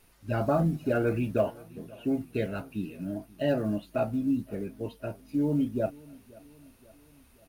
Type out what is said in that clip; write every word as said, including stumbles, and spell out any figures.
Davanti al ridotto, sul terrapieno, erano stabilite le postazioni di appoggio.